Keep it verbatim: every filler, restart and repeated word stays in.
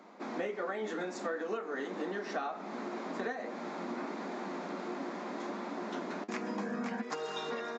make arrangements for delivery in your shop today.